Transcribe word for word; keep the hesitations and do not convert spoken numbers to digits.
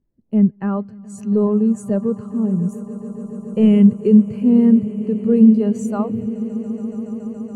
and out slowly several times, and intend to bring yourself